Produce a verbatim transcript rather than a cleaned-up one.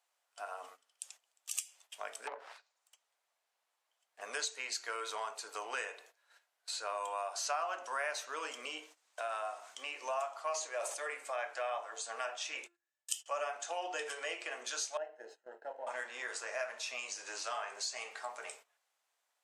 um, like this. And this piece goes onto the lid. So uh, solid brass, really neat, uh, neat lock. Costs about thirty-five dollars. They're not cheap. But I'm told they've been making them just like this for a couple hundred years. They haven't changed the design, the same company.